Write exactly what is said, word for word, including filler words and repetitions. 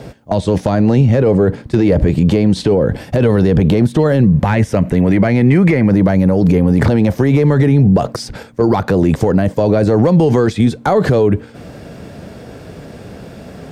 Also, finally, head over to the Epic Game Store. Head over to the Epic Game Store and buy something. Whether you're buying a new game, whether you're buying an old game, whether you're claiming a free game or getting bucks for Rocket League, Fortnite, Fall Guys, or Rumbleverse, use our code